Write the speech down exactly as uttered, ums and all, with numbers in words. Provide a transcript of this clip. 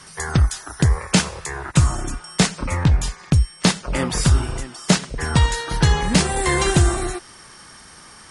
M C